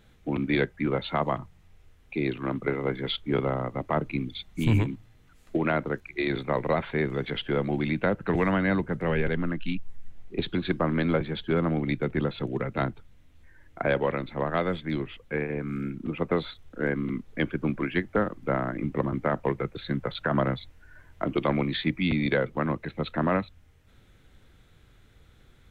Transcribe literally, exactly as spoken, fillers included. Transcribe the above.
un directiu de Saba, que és una empresa de gestió de, de pàrquings, i uh-huh. un altre que és del RACE, de gestió de mobilitat, que d'alguna manera el que treballarem aquí és principalment la gestió de la mobilitat i la seguretat. Llavors, a vegades dius, eh, nosaltres eh, hem fet un projecte d'implementar prop de tres-centes càmeres en tot el municipi i diràs, bueno, aquestes càmeres